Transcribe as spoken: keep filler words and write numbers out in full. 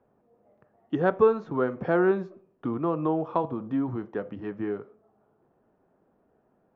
It happens when parents do not know how to deal with their behavior.